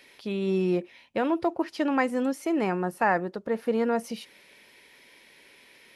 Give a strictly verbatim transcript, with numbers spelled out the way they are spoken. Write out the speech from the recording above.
que eu não tô curtindo mais ir no cinema, sabe? Eu tô preferindo assistir